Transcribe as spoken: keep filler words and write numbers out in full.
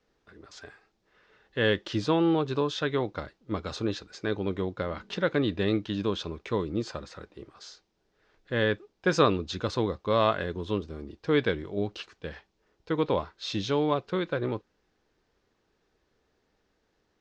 ありません。えー既存の自動車業界、まあ、ガソリン車ですね、この業界は明らかに電気自動車の脅威にさらされています。えーテスラの時価総額は、えーご存知のようにトヨタより大きくて、ということは市場はトヨタにも